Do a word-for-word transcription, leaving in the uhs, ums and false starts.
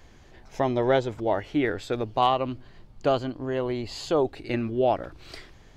from the reservoir here, so the bottom doesn't really soak in water.